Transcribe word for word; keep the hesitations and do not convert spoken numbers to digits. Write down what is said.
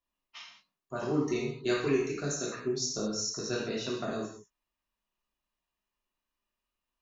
Per últim, hi ha polítiques de clústers que serveixen per als